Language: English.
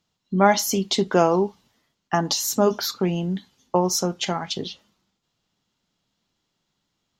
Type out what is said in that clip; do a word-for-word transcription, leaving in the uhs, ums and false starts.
"Mercy to Go" and "Smokescreen" also charted.